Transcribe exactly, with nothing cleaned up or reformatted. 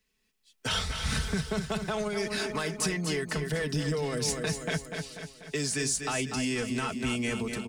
My tenure compared to yours is this idea of not being able to